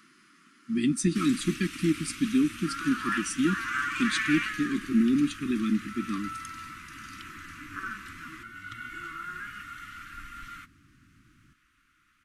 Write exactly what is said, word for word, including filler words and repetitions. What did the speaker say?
Wenn sich ein subjektives Bedürfnis konkretisiert, entsteht der ökonomisch relevante Bedarf.